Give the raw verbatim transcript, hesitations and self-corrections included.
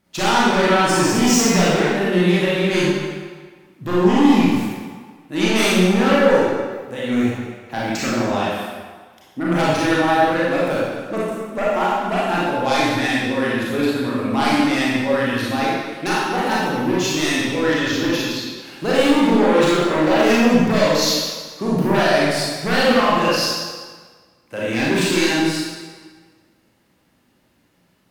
John later on says, these things I've written unto you that you may believe, that you may know that you have eternal life. Remember how Jeremiah put it? Let, the, let, let, not, let not the wise man glory in his wisdom, or the mighty man glory in his might. Not, let not the rich man glory in his riches. Let him who glories, or let him who boasts, who brags, brag about this, that he understands